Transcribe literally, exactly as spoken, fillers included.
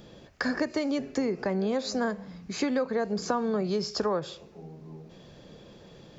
Как это не ты? Конечно. Еще лег рядом со мной есть рожь.